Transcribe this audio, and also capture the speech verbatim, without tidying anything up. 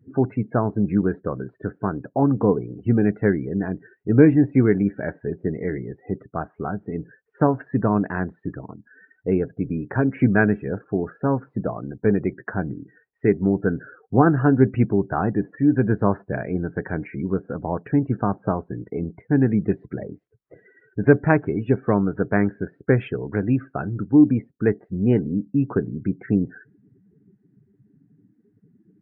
forty thousand U S dollars to fund ongoing humanitarian and emergency relief efforts in areas hit by floods in South Sudan and Sudan. A F D B country manager for South Sudan, Benedict Kanu, said more than one hundred people died through the disaster in the country, with about twenty-five thousand internally displaced. The package from the bank's special relief fund will be split nearly equally between